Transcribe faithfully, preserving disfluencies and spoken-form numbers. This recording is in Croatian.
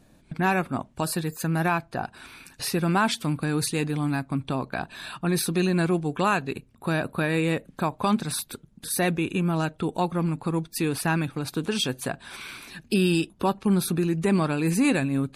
Naravno, posljedicama rata, siromaštvom koje je uslijedilo nakon toga. Oni su bili na rubu gladi, koja, koja je kao kontrast sebi imala tu ogromnu korupciju samih vlastodržaca i potpuno su bili demoralizirani u